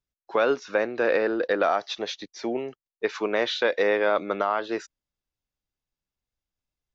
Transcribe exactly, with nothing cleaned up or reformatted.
Quels venda el ella atgna stizun e furnescha era menaschis.